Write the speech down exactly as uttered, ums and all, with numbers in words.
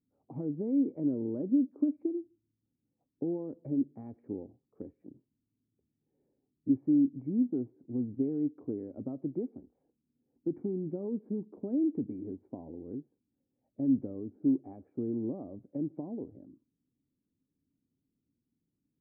are they an alleged Christian or an actual Christian? You see, Jesus was very clear about the difference between those who claim to be his followers and those who actually love and follow him.